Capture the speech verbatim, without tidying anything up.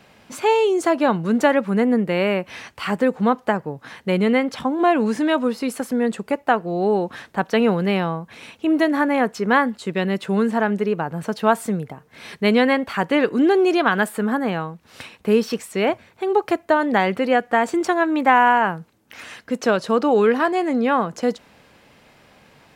새해 인사 겸 문자를 보냈는데 다들 고맙다고 내년엔 정말 웃으며 볼 수 있었으면 좋겠다고 답장이 오네요. 힘든 한 해였지만 주변에 좋은 사람들이 많아서 좋았습니다. 내년엔 다들 웃는 일이 많았으면 하네요. 데이식스의 행복했던 날들이었다 신청합니다. 그쵸, 저도 올 한 해는요 제